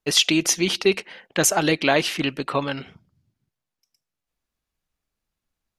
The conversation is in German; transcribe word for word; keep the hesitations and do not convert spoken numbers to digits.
Es stets wichtig, dass alle gleich viel bekommen.